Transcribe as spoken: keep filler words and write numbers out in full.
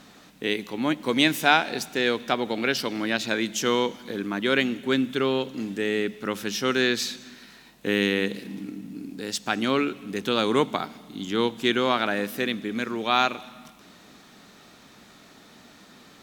Eh, como, comienza este octavo congreso, como ya se ha dicho, el mayor encuentro de profesores eh, de español de toda Europa. Y yo quiero agradecer en primer lugar